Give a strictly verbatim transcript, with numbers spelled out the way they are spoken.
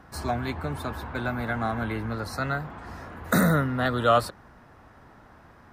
अस्सलाम वालेकुम। सबसे पहला मेरा नाम अलीजमल हसन है। मैं गुजरात